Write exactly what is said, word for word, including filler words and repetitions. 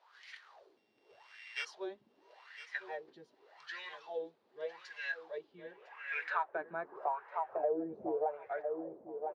this way, and then just drill a hole right into the right here for the talkback microphone. That way we see running.